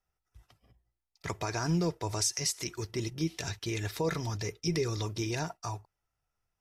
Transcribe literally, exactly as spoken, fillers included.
Propagando povas esti utiligita kiel formo de ideologia aŭ